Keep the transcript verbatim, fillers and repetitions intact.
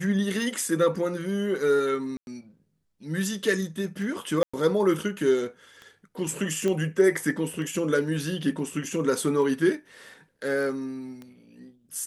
vue lyrique, c'est d'un point de vue euh, musicalité pure, tu vois, vraiment le truc euh, construction du texte et construction de la musique et construction de la sonorité. Euh,